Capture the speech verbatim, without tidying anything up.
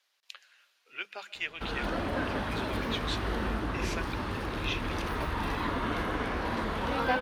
Le parquet requiert la prise de l'action cellulaire et cinquante d'éligibilité.